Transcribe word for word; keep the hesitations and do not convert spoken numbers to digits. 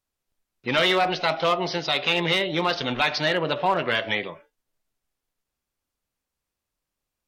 You know you haven't stopped talking since I came here? You must have been vaccinated with a phonograph needle.